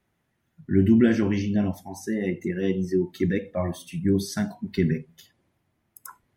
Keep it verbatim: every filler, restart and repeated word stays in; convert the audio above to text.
Le doublage original en français a été réalisé au Québec par le studio Synchron Québec.